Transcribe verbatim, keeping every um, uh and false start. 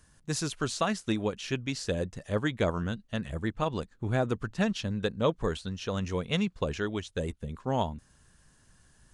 This is precisely what should be said to every government and every public who have the pretension that no person shall enjoy any pleasure which they think wrong.